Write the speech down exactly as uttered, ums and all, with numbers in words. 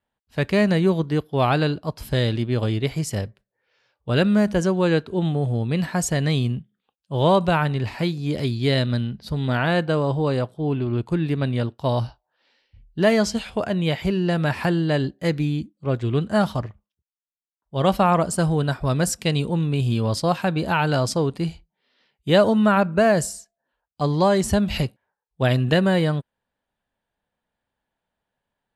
فكان يغدق على الأطفال بغير حساب. ولما تزوجت أمه من حسنين غاب عن الحي أياما، ثم عاد وهو يقول لكل من يلقاه: لا يصح أن يحل محل الأب رجل آخر. ورفع رأسه نحو مسكن أمه وصاح بأعلى صوته: يا أم عباس، الله يسامحك. وعندما ينقل